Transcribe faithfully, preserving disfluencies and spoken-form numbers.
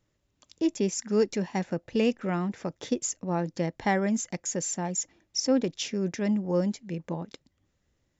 it is good to have a playground for kids while their parents exercise so the children won't be bored